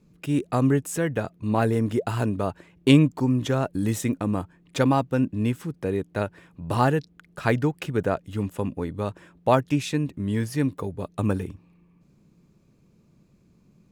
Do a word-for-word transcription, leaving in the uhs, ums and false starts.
ꯀꯤ ꯑꯃ꯭ꯔꯤꯠꯁꯔꯗ ꯃꯥꯂꯦꯝꯒꯤ ꯑꯍꯥꯟꯕ ꯏꯪ ꯀꯨꯝꯖꯥ ꯂꯤꯁꯤꯡ ꯑꯃ ꯆꯃꯥꯄꯟ ꯅꯤꯐꯨ ꯇꯔꯦꯠꯇ ꯚꯥꯔꯠ ꯈꯥꯏꯗꯣꯛꯈꯤꯕꯗ ꯌꯨꯝꯐꯝ ꯑꯣꯏꯕ ꯄꯥꯔꯇꯤꯁꯟ ꯃ꯭ꯌꯨꯖꯤꯌꯝ ꯀꯧꯕ ꯑꯃ ꯂꯩ꯫